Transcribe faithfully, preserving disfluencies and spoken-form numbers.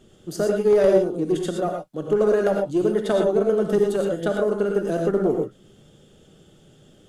സംസാരിക്കുകയായിരുന്നു യതീഷ് ചന്ദ്ര. മറ്റുള്ളവരെല്ലാം ജീവൻ രക്ഷാ ഉപകരണങ്ങൾ ധരിച്ച് രക്ഷാപ്രവർത്തനത്തിൽ ഏർപ്പെടുമ്പോൾ